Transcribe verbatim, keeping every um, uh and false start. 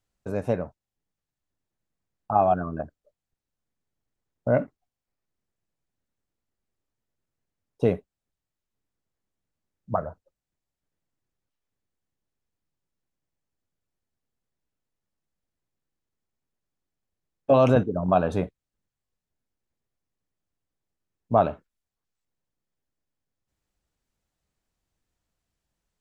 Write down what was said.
Desde cero. Ah, vale, vale. ¿Eh? Sí, vale. Todos del tirón, vale, sí. Vale.